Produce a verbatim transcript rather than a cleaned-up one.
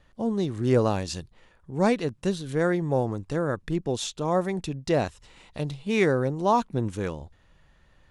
Only realize it. Right at this very moment, there are people starving to death, and here in Lockmanville.